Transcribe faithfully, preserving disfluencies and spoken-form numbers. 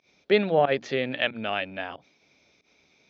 Bin white in M nine now.